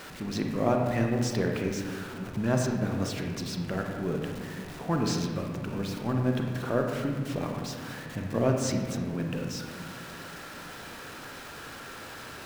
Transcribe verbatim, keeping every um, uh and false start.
It was a broad paneled staircase with massive balustrades of some dark wood, cornices above the doors ornamented with carved fruit and flowers, and broad seats in the windows.